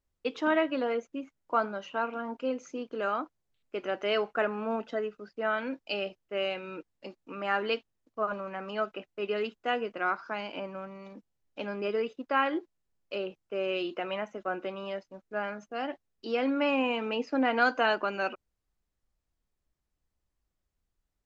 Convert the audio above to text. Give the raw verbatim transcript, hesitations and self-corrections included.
De hecho, ahora que lo decís, cuando yo arranqué el ciclo, que traté de buscar mucha difusión, este, m- me hablé con un amigo que es periodista, que trabaja en un, en un diario digital, este, y también hace contenidos influencer, y él me, me hizo una nota cuando